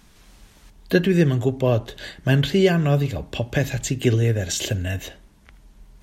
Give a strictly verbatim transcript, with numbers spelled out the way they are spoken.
Dydw i ddim yn gwybod. Mae'n rhy anodd i gael popeth at ei gilydd ers llynedd.